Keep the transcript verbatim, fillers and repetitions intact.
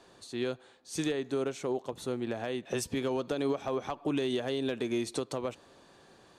siyo sidii ay doorasho u qabsoomi lahayd xisbiga wadani waxa uu xaq u leeyahay in la dhageysto tabash